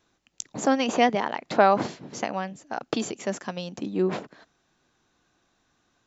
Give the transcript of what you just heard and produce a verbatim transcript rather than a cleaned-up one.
so next year there are like twelve sec ones uh P sixes coming into youth